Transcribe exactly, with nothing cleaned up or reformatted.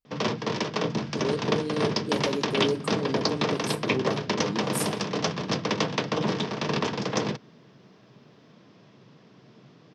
Eh, y hasta que quede como una contextura o masa.